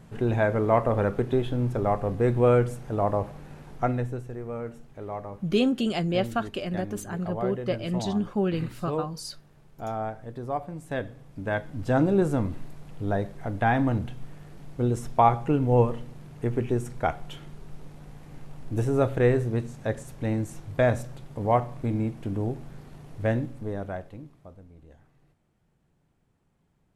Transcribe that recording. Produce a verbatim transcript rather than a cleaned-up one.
It will have a lot of repetitions, a lot of big words, a lot of unnecessary words, a lot of. Dem ging ein mehrfach geändertes Angebot der Engine Holding voraus. So, uh, it is often said that journalism, like a diamond, will sparkle more if it is cut. This is a phrase which explains best what we need to do when we are writing for the media.